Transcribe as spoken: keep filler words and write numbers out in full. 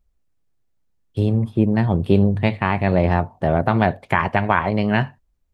กินกินนะผมกินคล้ายๆกันเลยครับแต่ว่าต้องแบบกะจังหวะนิดนึงนะ